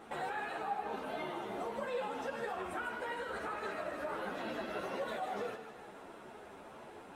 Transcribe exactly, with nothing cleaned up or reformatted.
残りよんじゅうびょう、さんたいずつ勝ってるから。